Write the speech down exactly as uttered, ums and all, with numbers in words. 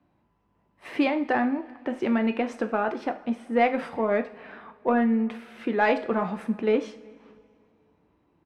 Vielen Dank, dass ihr meine Gäste wart. Ich habe mich sehr gefreut und vielleicht oder hoffentlich